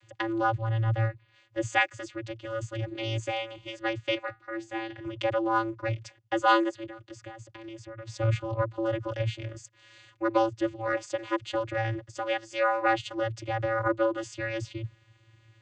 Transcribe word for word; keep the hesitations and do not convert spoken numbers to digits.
and love one another. The sex is ridiculously amazing. He's my favorite person, and we get along great, as long as we don't discuss any sort of social or political issues. We're both divorced and have children, so we have zero rush to live together or build a serious future.